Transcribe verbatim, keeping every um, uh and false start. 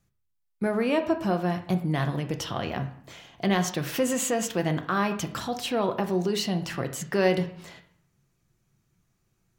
Maria Popova and Natalie Batalha, an astrophysicist with an eye to cultural evolution towards good,